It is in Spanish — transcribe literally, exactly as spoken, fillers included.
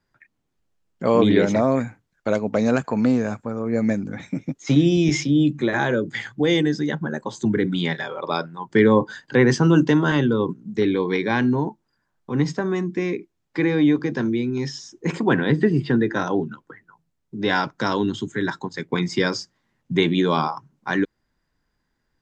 mil Obvio, veces. ¿no? Para acompañar las comidas, pues obviamente. Sí, sí, claro, pero bueno, eso ya es mala costumbre mía, la verdad, ¿no? Pero regresando al tema de lo, de lo vegano, honestamente creo yo que también es, es que bueno, es decisión de cada uno, pues, ¿no? De a- cada uno sufre las consecuencias debido a, a